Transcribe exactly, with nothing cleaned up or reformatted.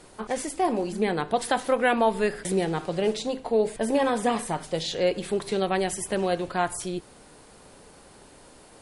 systemu i zmiana podstaw programowych, zmiana podręczników, zmiana zasad też i funkcjonowania systemu edukacji.